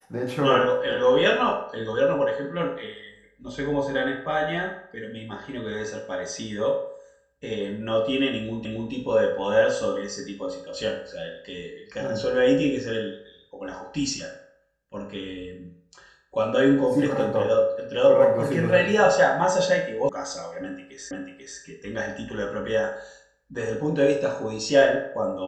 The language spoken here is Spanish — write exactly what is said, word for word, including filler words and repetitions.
De No, el, hecho, go- el gobierno, el gobierno, por ejemplo, eh, no sé cómo será en España, pero me imagino que debe ser parecido. Eh, no tiene ningún, ningún tipo de poder sobre ese tipo de situaciones. O sea, el que, el que mm, resuelve ahí tiene que ser el, el- como la justicia. Porque cuando hay un sí, conflicto entre correcto. dos, entre dos, por- Correcto, sí, porque en total. realidad, o sea, más allá de que vos casa, obviamente, que, es- que, es- que tengas el título de propiedad, desde el punto de vista judicial, cuando